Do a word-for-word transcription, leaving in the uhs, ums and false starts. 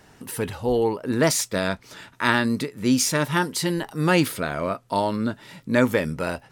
Watford Hall, Leicester and the Southampton Mayflower on November